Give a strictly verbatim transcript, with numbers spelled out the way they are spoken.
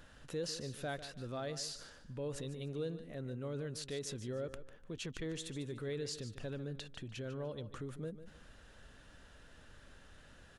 This, in fact, the vice, both in England and the northern states of Europe, which appears to be the greatest impediment to general improvement.